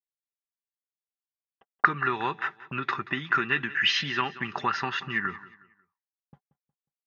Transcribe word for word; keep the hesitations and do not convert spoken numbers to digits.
Comme l'Europe, notre pays connaît depuis six ans une croissance nulle.